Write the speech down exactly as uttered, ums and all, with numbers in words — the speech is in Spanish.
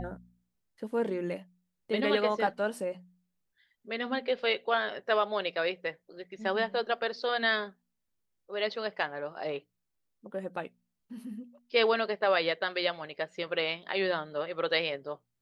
No, eso fue horrible. Menos Tenía mal yo que como se, catorce. menos mal que fue cuando estaba Mónica, ¿viste? Porque quizás hubiera estado Ujú. otra persona, hubiera hecho un escándalo ahí. Porque sepáis. Qué bueno que estaba ella, tan bella Mónica, siempre ayudando y protegiendo.